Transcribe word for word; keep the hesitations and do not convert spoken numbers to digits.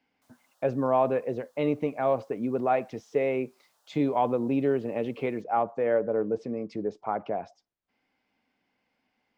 Esmeralda, is there anything else that you would like to say to all the leaders and educators out there that are listening to this podcast?